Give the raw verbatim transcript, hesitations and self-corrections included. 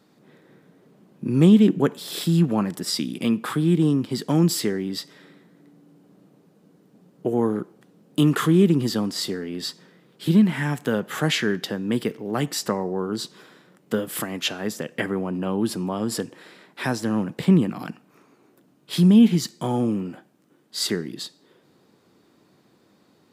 made it what he wanted to see, and creating his own series, or in creating his own series, he didn't have the pressure to make it like Star Wars, the franchise that everyone knows and loves and has their own opinion on. He made his own series.